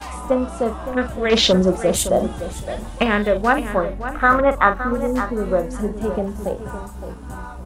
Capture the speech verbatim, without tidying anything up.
extensive perforations existed, and at one point, permanent abscessing to the ribs had taken place.